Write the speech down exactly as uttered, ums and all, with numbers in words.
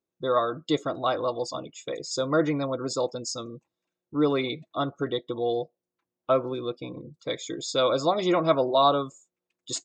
there are different light levels on each face. So merging them would result in some really unpredictable, ugly looking textures. So as long as you don't have a lot of just